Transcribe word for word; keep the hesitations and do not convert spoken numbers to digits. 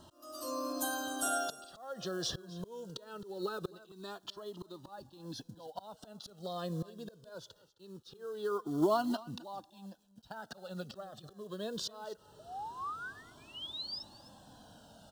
The Chargers, who moved down to eleven in that trade with the Vikings, go offensive line, maybe the best interior run-blocking tackle in the draft. You can move him inside